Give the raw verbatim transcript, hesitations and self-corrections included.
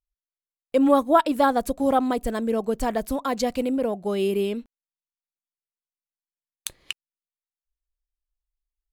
Imwe gwa ithathatũ kũhũra maita na mirongo ĩtandatũ anja yake nĩ mĩrongo ĩrĩ.